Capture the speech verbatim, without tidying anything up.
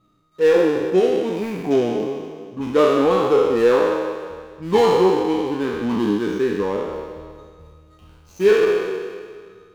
é o ponto de encontro dos Gaviões da Fiel no jogo contra o Juventude às dezesseis horas. Cedo,